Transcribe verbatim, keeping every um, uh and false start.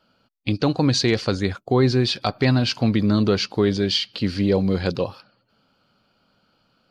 Então comecei a fazer coisas apenas combinando as coisas que via ao meu redor.